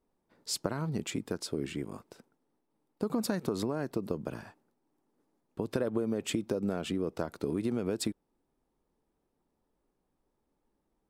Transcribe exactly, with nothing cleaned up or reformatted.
správne čítať svoj život. Dokonca aj to zlé, aj to dobré. Potrebujeme čítať náš život takto. Uvidíme veci,